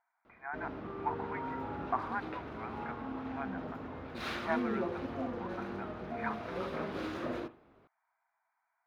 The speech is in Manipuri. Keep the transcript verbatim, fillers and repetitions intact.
ꯇꯤꯅꯥꯅ ꯃꯈꯣꯏꯒꯤ ꯑꯍꯥꯟꯕ ꯋꯥꯔꯜꯗ ꯀꯞ ꯃꯁꯥꯟꯅ ꯑꯗꯨ ꯀꯦꯃꯦꯔꯥꯗ ꯎꯕ ꯀꯥꯟꯗ ꯌꯥꯝꯅ